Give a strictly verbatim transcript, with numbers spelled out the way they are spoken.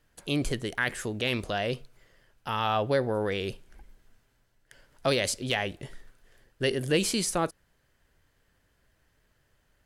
into the actual gameplay. Uh, where were we? Oh yes, yeah. Lacey's thoughts